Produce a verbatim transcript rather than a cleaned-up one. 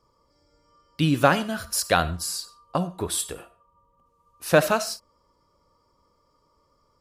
Die Weihnachtsgans Auguste. Verfasst